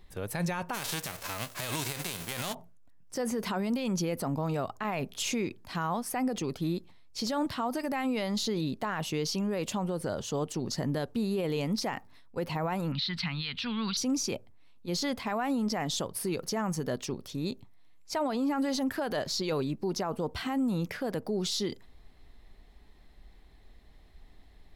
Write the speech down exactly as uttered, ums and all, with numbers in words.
则参加大师讲堂，还有露天电影院哦。这次桃园电影节总共有爱、趣、桃三个主题，其中桃这个单元是以大学新锐创作者所组成的毕业联展，为台湾影视产业注入新血，也是台湾影展首次有这样子的主题。像我印象最深刻的是有一部叫做《潘尼克》的故事。